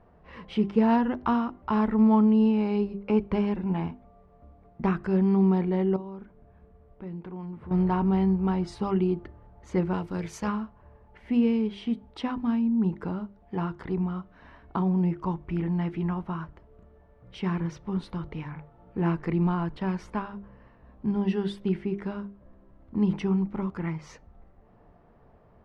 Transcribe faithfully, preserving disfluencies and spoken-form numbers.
și chiar a armoniei eterne, dacă în numele lor, pentru un fundament mai solid, se va vărsa fie și cea mai mică lacrima a unui copil nevinovat. Și a răspuns tot el: lacrima aceasta nu justifică niciun progres.